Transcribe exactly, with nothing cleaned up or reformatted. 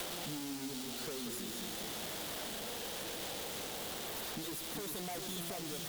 crazy. This person might be from your